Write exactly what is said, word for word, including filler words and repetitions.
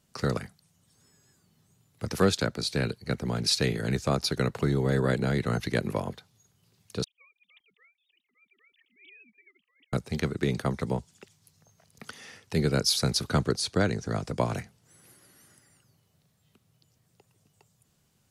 clearly. But the first step is to get the mind to stay here. Any thoughts that are going to pull you away right now, you don't have to get involved. Just think of it being comfortable. Think of that sense of comfort spreading throughout the body.